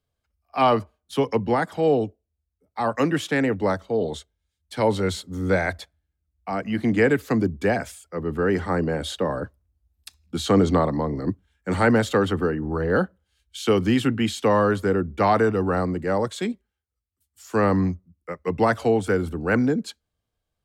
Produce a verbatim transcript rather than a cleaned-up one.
Uh, so a black hole, our understanding of black holes tells us that uh, you can get it from the death of a very high-mass star. The sun is not among them. And high-mass stars are very rare. So these would be stars that are dotted around the galaxy from a, a black holes that is the remnant